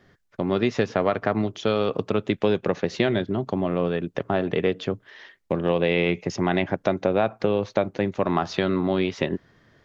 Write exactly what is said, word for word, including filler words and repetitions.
Como dices, abarca mucho otro tipo de profesiones, ¿no? Como lo del tema del derecho, por lo de que se maneja tantos datos, tanta información muy sensible.